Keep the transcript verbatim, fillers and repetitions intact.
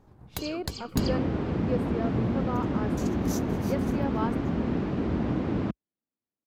share अफ्जल् इत्यस्य विधवा आसीत्, यस्य वास्तु